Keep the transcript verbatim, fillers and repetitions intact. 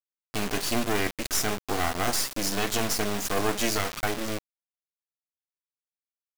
In the Hindu epics and Puranas, his legends and mythologies are highly